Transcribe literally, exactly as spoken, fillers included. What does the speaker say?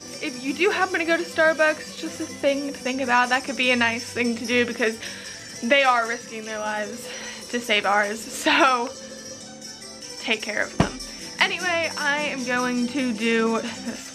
If you do happen to go to Starbucks, just a thing to think about. That could be a nice thing to do because they are risking their lives to save ours. So take care of them. Anyway, I am going to do this